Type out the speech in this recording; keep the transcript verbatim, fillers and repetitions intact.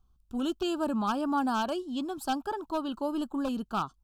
புலித்தேவர் மாயமான அறை இன்னும் சங்கரன் கோவில் கோவிலுக்குள்ள இருக்கா?